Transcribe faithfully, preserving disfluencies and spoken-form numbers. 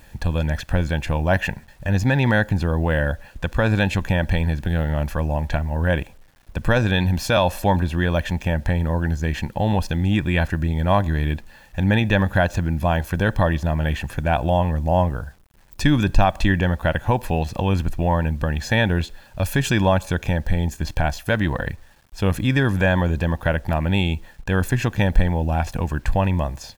until the next presidential election. And as many Americans are aware, the presidential campaign has been going on for a long time already. The president himself formed his re-election campaign organization almost immediately after being inaugurated, and many Democrats have been vying for their party's nomination for that long or longer. Two of the top-tier Democratic hopefuls, Elizabeth Warren and Bernie Sanders, officially launched their campaigns this past February. So if either of them are the Democratic nominee, their official campaign will last over twenty months.